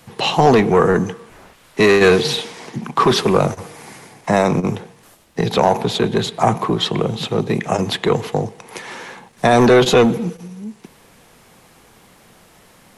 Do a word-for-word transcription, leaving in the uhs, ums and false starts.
Pali word is kusala, and its opposite is akusala, so the unskillful. And there's a